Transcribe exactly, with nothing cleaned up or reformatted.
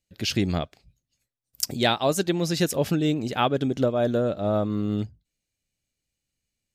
geschrieben habe. Ja, außerdem muss ich jetzt offenlegen, ich arbeite mittlerweile ähm,